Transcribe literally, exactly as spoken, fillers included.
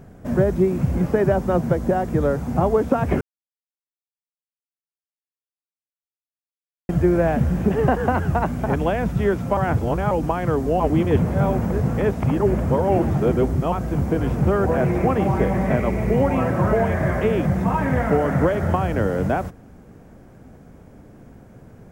Reggie, you say that's not spectacular. I wish I could do that. In last year's Farnell Minor one, we missed Esquito Burrows. The Watson finished third at twenty-six and a forty point eight for Greg Minor. And that's